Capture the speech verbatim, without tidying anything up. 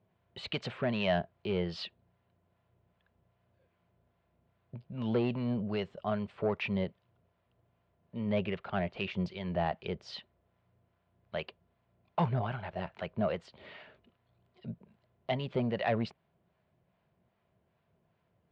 schizophrenia is laden with unfortunate negative connotations in that it's like, oh no, I don't have that. Like, no, it's anything that I re